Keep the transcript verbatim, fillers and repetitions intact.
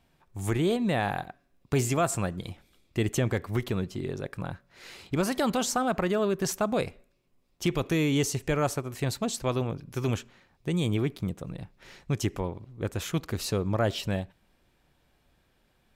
время поиздеваться над ней перед тем, как выкинуть ее из окна. И, по сути, он то же самое проделывает и с тобой. Типа, ты, если в первый раз этот фильм смотришь, ты, подумаешь, ты думаешь, да не, не выкинет он ее. Ну, типа, это шутка, все мрачная.